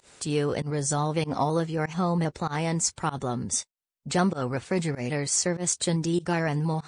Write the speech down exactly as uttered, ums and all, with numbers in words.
to you in resolving all of your home appliance problems. Jumbo Refrigerators service Chandigarh and Mohali.